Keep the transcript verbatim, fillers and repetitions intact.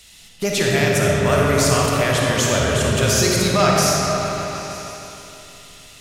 Get your hands on buttery soft cashmere sweaters from just sixty bucks.